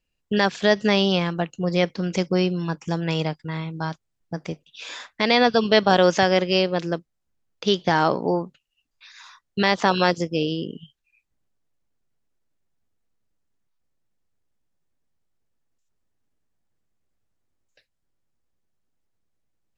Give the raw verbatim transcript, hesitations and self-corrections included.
नफरत नहीं है, बट मुझे अब तुमसे कोई मतलब नहीं रखना है, बात बस इतनी। मैंने ना तुम पे भरोसा करके, मतलब ठीक था वो। मैं समझ गई।